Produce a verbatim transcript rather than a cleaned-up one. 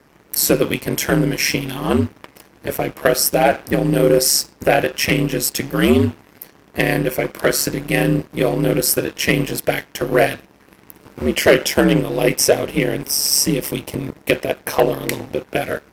so that we can turn the machine on. If I press that, you'll notice that it changes to green, and if I press it again, you'll notice that it changes back to red. Let me try turning the lights out here and see if we can get that color a little bit better.